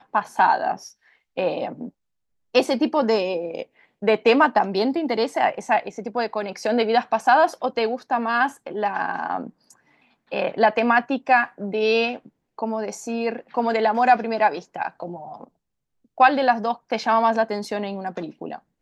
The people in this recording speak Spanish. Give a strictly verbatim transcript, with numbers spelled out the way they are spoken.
pasadas. Eh, ¿Ese tipo de, de tema también te interesa, esa, ese tipo de conexión de vidas pasadas, o te gusta más la, eh, la temática de, ¿cómo decir?, como del amor a primera vista? Como, ¿cuál de las dos te llama más la atención en una película?